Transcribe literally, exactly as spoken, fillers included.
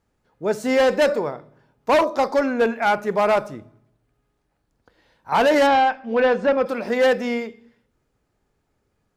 وسيادتها فوق كل الاعتبارات. عليها ملازمة الحياد